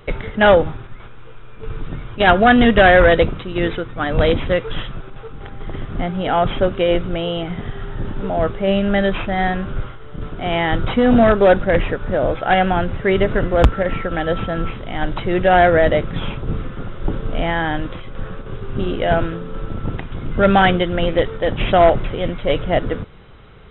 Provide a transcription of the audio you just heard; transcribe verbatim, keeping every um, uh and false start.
No. Yeah, one new diuretic to use with my Lasix. And he also gave me more pain medicine and two more blood pressure pills. I am on three different blood pressure medicines and two diuretics. And he um, reminded me that, that salt intake had to